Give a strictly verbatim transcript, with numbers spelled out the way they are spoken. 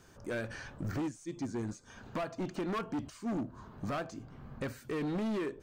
uh, these citizens. But it cannot be true that if a mere